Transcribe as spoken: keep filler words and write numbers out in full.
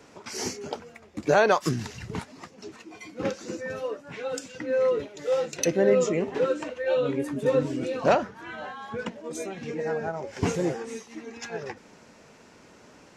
لا لا ايش مالي شويه ها